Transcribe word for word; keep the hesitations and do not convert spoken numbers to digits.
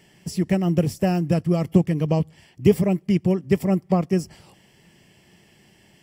You can understand that we are talking about different people, different parties.